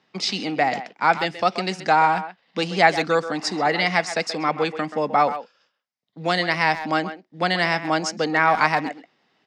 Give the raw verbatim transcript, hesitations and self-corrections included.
I'm cheating back. I've been fucking this guy, but he has a girlfriend too. I didn't have sex with my boyfriend for about one and a half month, one and a half months, but now I have